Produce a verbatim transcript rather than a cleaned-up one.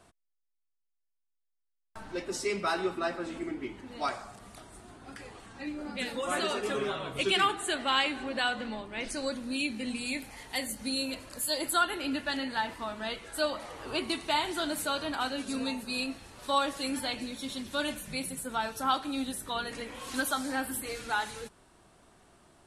like the same value of life as a human being. Yes. Why? Okay. So, so it cannot survive without them all, right? So what we believe as being, so it's not an independent life form, right? So it depends on a certain other human being for things like nutrition, for its basic survival. So how can you just call it like, you know, something that has the same value?